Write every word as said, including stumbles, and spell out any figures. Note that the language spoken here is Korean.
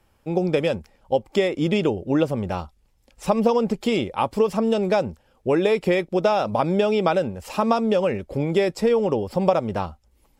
성공되면 업계 일 위로 올라섭니다. 삼성은 특히 앞으로 삼 년간 원래 계획보다 만 명이 많은 사만 명을 공개 채용으로 선발합니다.